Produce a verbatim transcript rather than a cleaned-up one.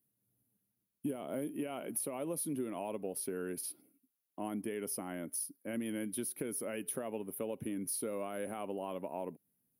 Yeah, I, yeah. So I listened to an Audible series on data science. I mean, and just because I travel to the Philippines, so I have a lot of Audible